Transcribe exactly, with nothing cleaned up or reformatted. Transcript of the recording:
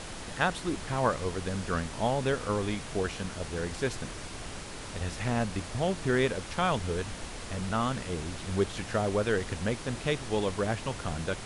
absolute power over them during all their early portion of their existence. It has had the whole period of childhood and non-age in which to try whether it could make them capable of rational conduct